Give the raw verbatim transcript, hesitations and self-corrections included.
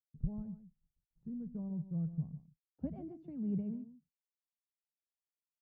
Apply. See mcdonalds dot com. Put industry leading